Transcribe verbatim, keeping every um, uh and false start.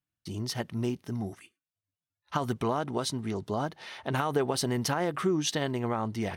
Scenes had made the movie. How the blood wasn't real blood, and how there was an entire crew standing around the